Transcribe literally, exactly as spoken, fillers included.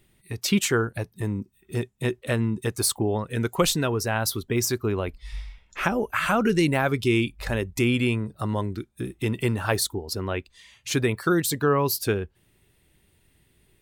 a teacher at in, in, in at the school, and the question that was asked was basically like, how how do they navigate kind of dating among the, in in high schools, and like, should they encourage the girls to